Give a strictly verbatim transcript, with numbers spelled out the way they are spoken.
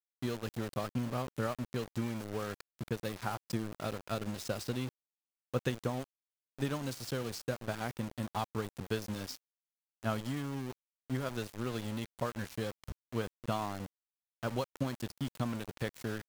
field like you were talking about. They're out in the field doing the work because they have to out of out of necessity, but they don't they don't necessarily step back and, and operate the business. Now you you have this really unique partnership with Don. At what point did he come into the picture?